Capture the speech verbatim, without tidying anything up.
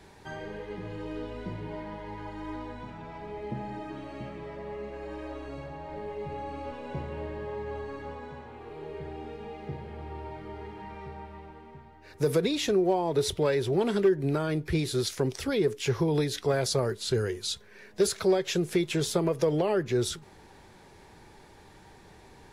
The Venetian wall displays one hundred nine pieces from three of Chihuly's glass art series. This collection features some of the largest